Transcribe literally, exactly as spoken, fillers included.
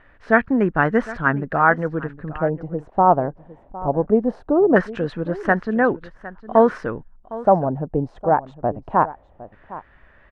Certainly by this time the gardener would have complained to his father. Probably the schoolmistress would have sent a note. Also, someone had been scratched by the cat.